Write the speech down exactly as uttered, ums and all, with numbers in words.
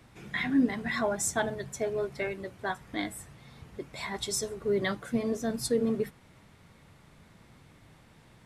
I remember how I sat on the table there in the blackness, with patches of green and crimson swimming before